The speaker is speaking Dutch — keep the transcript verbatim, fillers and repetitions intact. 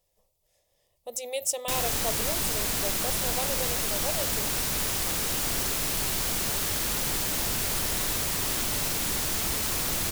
Want die Midsamara gaat rond in de podcast, maar wanneer ben ik er dan wel naartoe?